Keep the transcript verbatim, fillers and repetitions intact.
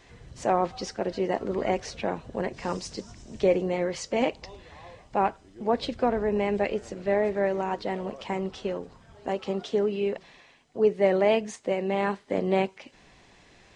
So I've just got to do that little extra when it comes to getting their respect. But what you've got to remember, it's a very, very large animal. It can kill. They can kill you with their legs, their mouth, their neck.